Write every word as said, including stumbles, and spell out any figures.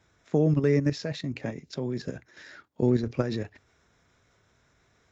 formally in this session, Kate. It's always a always a pleasure.